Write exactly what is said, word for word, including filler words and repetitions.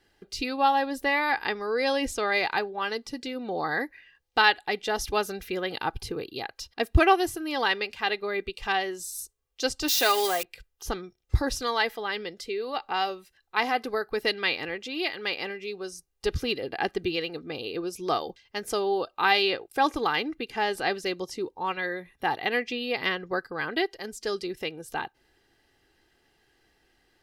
Too, while I was there, I'm really sorry. I wanted to do more, but I just wasn't feeling up to it yet. I've put all this in the alignment category because just to show like some personal life alignment too, of I had to work within my energy, and my energy was depleted at the beginning of May. It was low. And so I felt aligned because I was able to honor that energy and work around it and still do things that